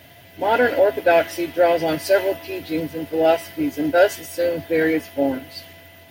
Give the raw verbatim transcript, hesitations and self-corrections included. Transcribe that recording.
Modern orthodoxy draws on several teachings and philosophies and thus assumes various forms.